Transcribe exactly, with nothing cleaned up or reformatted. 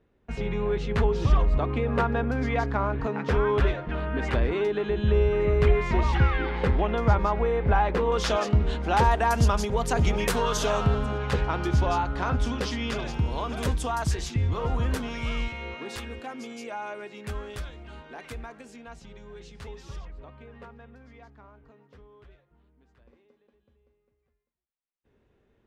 See the way she poses, stuck in my memory, I can't control it. Mister A-Lily, so she wanna ride my wave like ocean. Fly down, mommy, water, give me potion. And before I count two, three, no, undo twice, say she roll with me. When she look at me, I already know it. Like a magazine, I see the way she poses, stuck in my memory, I can't control it.